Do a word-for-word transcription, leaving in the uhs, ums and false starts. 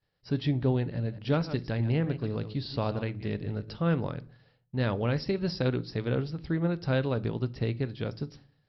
so that you can go in and adjust it dynamically like you saw that I did in the timeline. Now, when I save this out, it would save it out as a three minute title. I'd be able to take it, adjust it.